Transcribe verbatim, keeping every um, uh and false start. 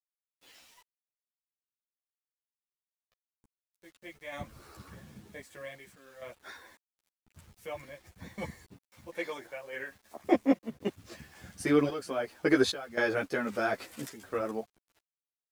Big pig down. Thanks to Randy for uh, filming it. We'll take a look at that later. See what it looks like. Look at the shot, guys, right there in the back. It's incredible.